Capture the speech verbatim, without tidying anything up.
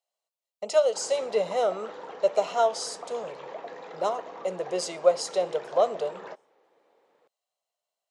until it seemed to him that the house stood, not in the busy West End of London,